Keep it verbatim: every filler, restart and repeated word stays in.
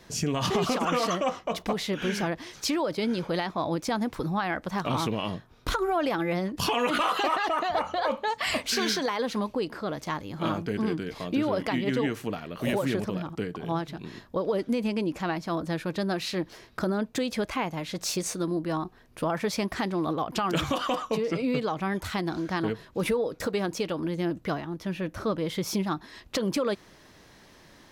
新郎小神不是不是小神。其实我觉得你回来后，我这两天普通话有点不太好，啊、是吗？胖若两人，胖若是不是来了什么贵客了家里哈？啊，对对对，嗯、因为我感觉就岳父来了，伙食特别好。对对，我我我那天跟你开玩笑，我在说真的是可能追求太太是其次的目标，主要是先看中了老丈人，就是因为老丈人太能干了。我觉得我特别想借着我们这天表扬，就是特别是欣赏拯救了。